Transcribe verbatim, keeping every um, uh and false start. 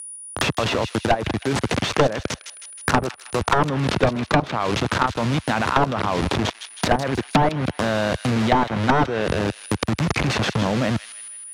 als je als bedrijf je buffer versterkt, gaat het, dat aandeel moet je dan in kas houden. Dus dat gaat dan niet naar de aandeelhouder. Dus zij hebben de pijn uh, in de jaren na de uh, kredietcrisis genomen. En